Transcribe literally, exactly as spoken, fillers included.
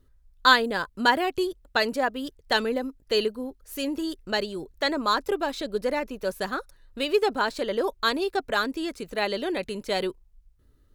ఆయన మరాఠీ, పంజాబీ, తమిళం, తెలుగు, సింధీ మరియు తన మాతృభాష గుజరాతీతో సహా వివిధ భాషలలో అనేక ప్రాంతీయ చిత్రాలలో నటించారు.